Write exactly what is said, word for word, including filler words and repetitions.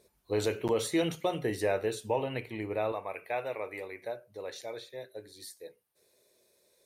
Les actuacions plantejades volen equilibrar la marcada radialitat de la xarxa existent.